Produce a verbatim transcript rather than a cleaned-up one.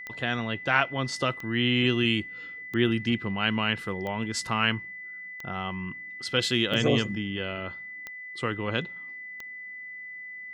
Canon. Like that one stuck really, really deep in my mind for the longest time. Um, especially That's any awesome. of the. Uh... Sorry, go ahead.